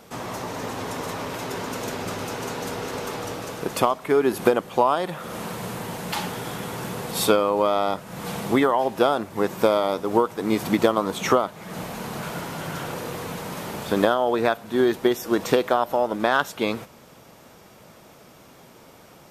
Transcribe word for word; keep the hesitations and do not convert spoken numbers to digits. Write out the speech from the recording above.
The top coat has been applied, so uh, we are all done with uh, the work that needs to be done on this truck. So now all we have to do is basically take off all the masking